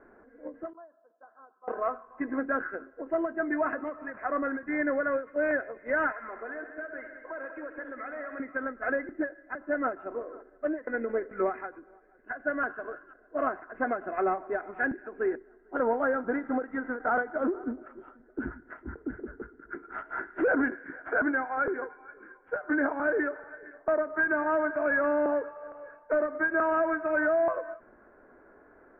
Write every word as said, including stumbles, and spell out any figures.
وصليت في الساحات برا، كنت متأخر، وصلى جنبي واحد مصري بحرم المدينة ولو يصيح يا أحمد وليل سبي، مرة وسلم عليه ومني سلمت عليه قلت له عسى ما شر، ظنيت أنه ما يكون له أحد، عسى ما شر، وراك عسى ما شر على الصياح، مش عندي تصيح، ولا والله يوم دريت ورجلت في تعالى قال سبني سبني عيط سبني عيط يا ربنا عاوز عياط يا ربنا عاوز عياط.